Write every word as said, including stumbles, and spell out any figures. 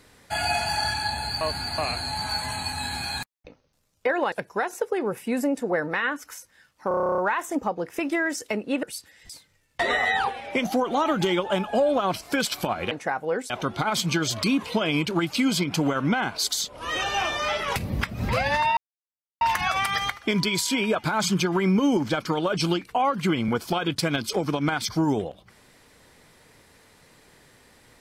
Oh, fuck. Airlines aggressively refusing to wear masks, harassing public figures, and either. In Fort Lauderdale, an all-out fistfight and travelers after passengers deplaned refusing to wear masks. In D C, a passenger removed after allegedly arguing with flight attendants over the mask rule.